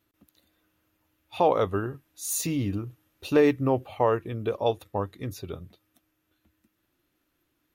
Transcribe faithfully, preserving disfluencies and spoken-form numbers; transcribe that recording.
However, "Seal" played no part in the Altmark incident.